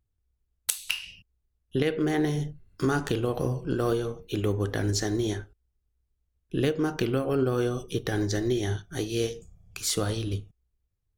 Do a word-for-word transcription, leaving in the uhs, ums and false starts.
Leb mene ma kilwoko loyo i lobo Tanzania? Leb ma kilwoko loyo i Tanzania aye Kiswahili.